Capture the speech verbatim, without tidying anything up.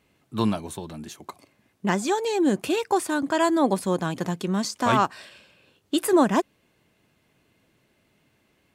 どんなご相談でしょうか。ラジオネームけいこさんからのご相談いただきました。はい、いつもラ